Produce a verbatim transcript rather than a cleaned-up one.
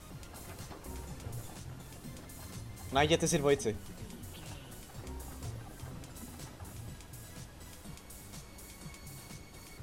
Najděte si dvojici.